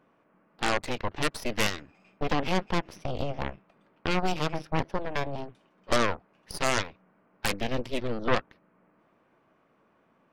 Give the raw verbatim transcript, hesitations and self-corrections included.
I'll take a Pepsi then. We don't have Pepsi either. All we have is what's on the menu. Oh, sorry. I didn't even look.